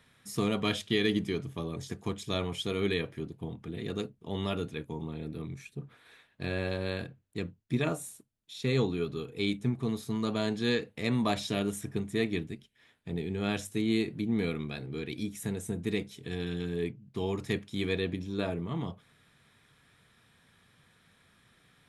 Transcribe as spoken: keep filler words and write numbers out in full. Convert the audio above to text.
Sonra başka yere gidiyordu falan. İşte koçlar moçlar öyle yapıyordu komple. Ya da onlar da direkt online'a dönmüştü. Ee, ya biraz şey oluyordu. Eğitim konusunda bence en başlarda sıkıntıya girdik. Hani üniversiteyi bilmiyorum ben. Böyle ilk senesine direkt e, doğru tepkiyi verebildiler mi ama